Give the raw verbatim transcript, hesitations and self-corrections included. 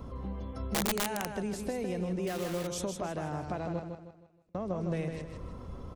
Un día triste y en un día doloroso para, para ¿no? donde